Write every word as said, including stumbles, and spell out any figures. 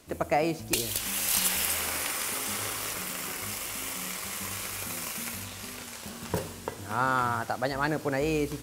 Kita pakai air sikit je. Ha, tak banyak mana pun air, sikit